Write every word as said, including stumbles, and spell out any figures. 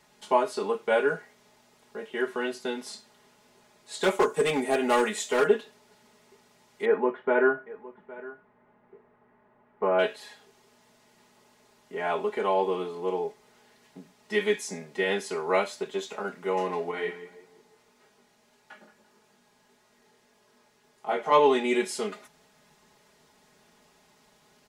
spots that look better. Right here, for instance, stuff where pitting hadn't already started, it looks better. It looks better. But yeah, look at all those little divots and dents of rust that just aren't going away. I probably needed some